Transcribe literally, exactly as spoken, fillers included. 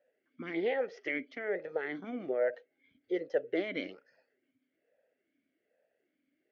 My hamster turned my homework into bedding.